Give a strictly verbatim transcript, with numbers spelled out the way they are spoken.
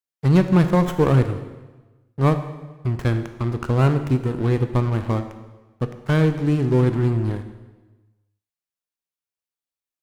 And yet my thoughts were idle, not intent on the calamity that weighed upon my heart, but idly loitering near.